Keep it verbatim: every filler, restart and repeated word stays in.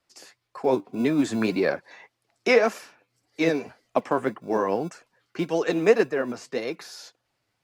quote, news media. If, in a perfect world, people admitted their mistakes